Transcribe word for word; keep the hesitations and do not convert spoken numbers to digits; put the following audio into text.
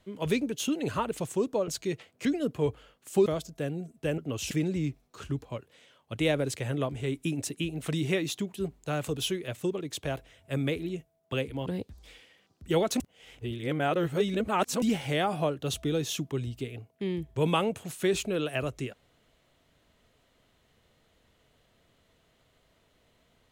Og hvilken betydning har det for fodboldske synet på fod første dannet og svindelige klubhold? Og det er, hvad det skal handle om her i en til en. Fordi her i studiet, der har jeg fået besøg af fodboldekspert Amalie Bremer. Nej. Jeg var tænkt, at de herrehold, der spiller i Superligaen. Mm. Hvor mange professionelle er der der?